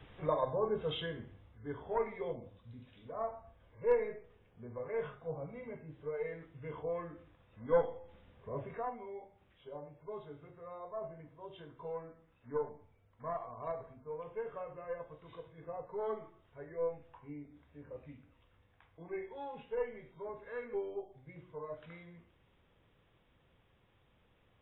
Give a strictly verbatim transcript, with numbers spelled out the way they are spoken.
לעבוד את השם בכל יום בתפילה, ולברך כהנים את ישראל בכל יום. כבר סיכמנו שהמצוות של ספר האהבה זה מצוות של כל יום. מה אהב כי תורתך, זה היה פסוק הפתיחה, כל היום היא שיחתי. וראו שתי מצוות אלו בפרקים